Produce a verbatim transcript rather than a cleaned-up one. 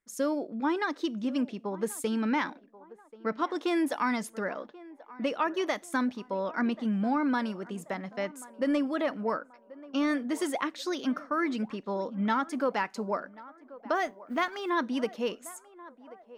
So why not keep giving people the same amount? Republicans aren't as thrilled. They argue that some people are making more money with these benefits than they would at work, and this is actually encouraging people not to go back to work. But that may not be the case.